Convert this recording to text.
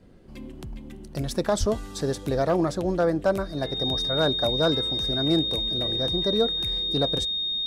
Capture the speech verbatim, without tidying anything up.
En este caso, se desplegará una segunda ventana en la que te mostrará el caudal de funcionamiento en la unidad interior y la presión